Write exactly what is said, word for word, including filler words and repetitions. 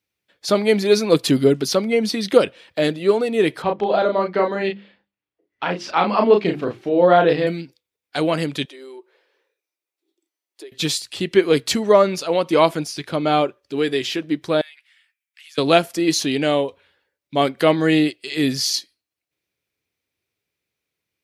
Some games he doesn't look too good, but some games he's good. And you only need a couple out of Montgomery. I, I'm, I'm looking for four out of him. I want him to do, to just keep it like two runs. I want the offense to come out the way they should be playing. He's a lefty, so you know Montgomery is